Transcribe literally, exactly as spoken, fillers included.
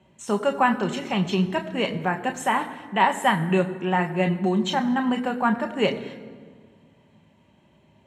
Số cơ quan tổ chức hành chính cấp huyện và cấp xã đã giảm được là gần bốn trăm năm mươi cơ quan cấp huyện,